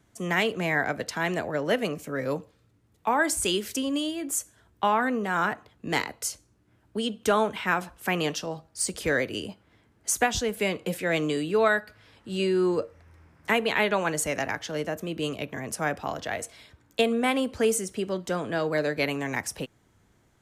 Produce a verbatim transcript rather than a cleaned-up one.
nightmare of a time that we're living through, our safety needs are not met. We don't have financial security, especially if you're, if you're in New York. You, I mean, I don't want to say that actually. That's me being ignorant, so I apologize. In many places, people don't know where they're getting their next pay.